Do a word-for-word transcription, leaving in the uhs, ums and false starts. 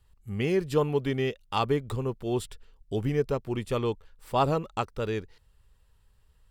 মেয়ের জন্মদিনে আবেগঘন পোস্ট অভিনেতা পরিচালক ফারহান আখতারের